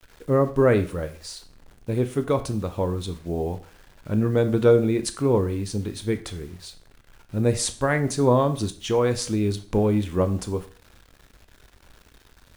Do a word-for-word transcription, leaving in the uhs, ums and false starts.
They were a brave race. They had forgotten the horrors of war and remembered only its glories and its victories, and they sprang to arms as joyously as boys run to a